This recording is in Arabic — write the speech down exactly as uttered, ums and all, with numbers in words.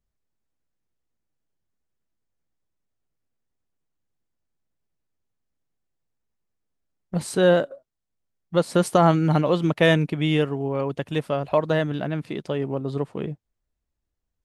بس بس يا اسطى، هن... هنعوز مكان كبير و... وتكلفة. الحوار ده هيعمل هنعمل فيه ايه طيب؟ ولا ظروفه ايه؟